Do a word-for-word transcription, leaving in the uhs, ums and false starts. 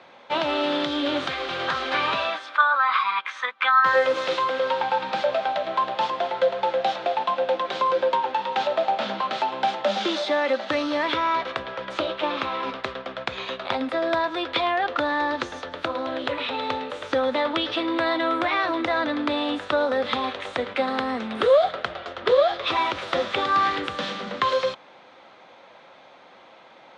Be sure to bring your hat, take a hat, and a lovely pair of gloves for your hands, so that we can run around on a maze full of hexagons. Hexagons.